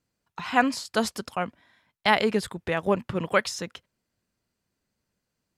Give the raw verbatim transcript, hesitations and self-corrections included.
Og hans største drøm er ikke at skulle bære rundt på en rygsæk